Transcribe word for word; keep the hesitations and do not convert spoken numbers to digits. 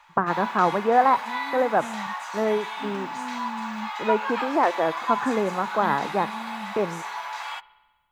ป่ากับเขามาเยอะแล้ว อา ก็เลยแบบ เลย อืม อืม เลยคิดที่อยากจะชอบทะเลมากกว่า อยากเปลี่ยน